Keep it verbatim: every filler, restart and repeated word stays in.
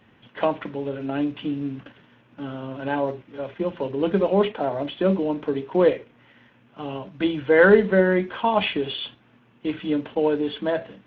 comfortable at a nineteen uh, an hour uh, fuel flow. But look at the horsepower. I'm still going pretty quick. Uh, be very, very cautious if you employ this method.